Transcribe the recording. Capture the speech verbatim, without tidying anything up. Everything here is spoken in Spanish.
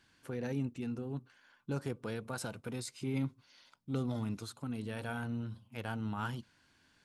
fuera y entiendo lo que puede pasar, pero es que los momentos con ella eran, eran mágicos.